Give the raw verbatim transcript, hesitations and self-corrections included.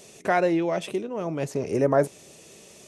Cara, eu acho que ele não é um Messi, ele é mais